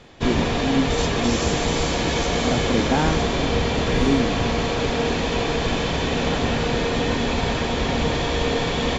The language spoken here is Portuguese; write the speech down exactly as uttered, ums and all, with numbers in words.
para pregar o reino.